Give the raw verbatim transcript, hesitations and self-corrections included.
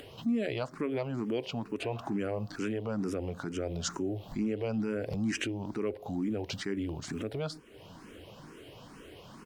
Nie, ja w programie wyborczym od początku miałem, że nie będę zamykać żadnych szkół i nie będę niszczył dorobku i nauczycieli, i uczniów. Natomiast